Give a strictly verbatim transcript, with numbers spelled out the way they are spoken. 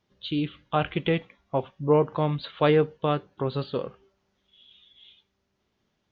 Chief Architect of Broadcom's FirePath processor.